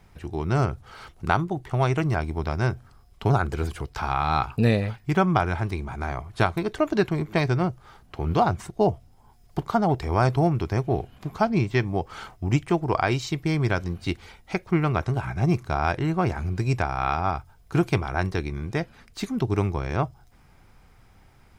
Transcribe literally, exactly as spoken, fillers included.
가지고는 남북 평화 이런 이야기보다는 돈 안 들어서 좋다. 네. 이런 말을 한 적이 많아요. 자, 그러니까 트럼프 대통령 입장에서는 돈도 안 쓰고 북한하고 대화에 도움도 되고 북한이 이제 뭐 우리 쪽으로 아이씨비엠이라든지 핵훈련 같은 거 안 하니까 일거양득이다. 그렇게 말한 적이 있는데 지금도 그런 거예요.